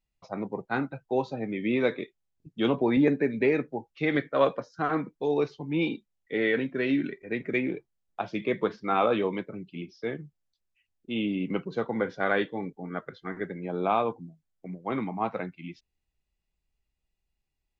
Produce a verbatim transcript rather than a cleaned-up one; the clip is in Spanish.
pasando por tantas cosas en mi vida que yo no podía entender por qué me estaba pasando todo eso a mí. Eh, era increíble, era increíble. Así que pues nada, yo me tranquilicé y me puse a conversar ahí con, con la persona que tenía al lado, como, como bueno, vamos a tranquilizar